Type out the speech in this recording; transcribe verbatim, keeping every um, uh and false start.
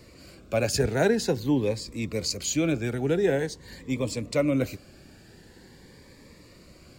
para cerrar esas dudas y percepciones de irregularidades y concentrarnos en la gestión.